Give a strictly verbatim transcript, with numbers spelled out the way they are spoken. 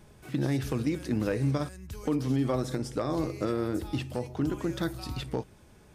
Ich bin eigentlich verliebt in Reichenbach und für mich war das ganz klar, äh, ich brauche Kundenkontakt, ich brauche